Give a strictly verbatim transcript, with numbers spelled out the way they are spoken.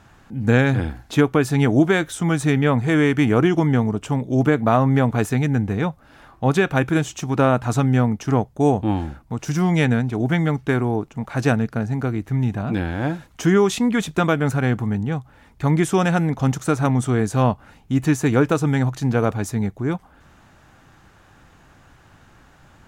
네. 네. 지역 발생이 오백이십삼 명, 해외 유입이 십칠 명으로 총 오백사십 명 발생했는데요. 어제 발표된 수치보다 다섯 명 줄었고 음. 뭐 주중에는 이제 오백 명대로 좀 가지 않을까 하는 생각이 듭니다. 네. 주요 신규 집단 발병 사례를 보면요. 경기 수원의 한 건축사 사무소에서 이틀 새 십오 명의 확진자가 발생했고요.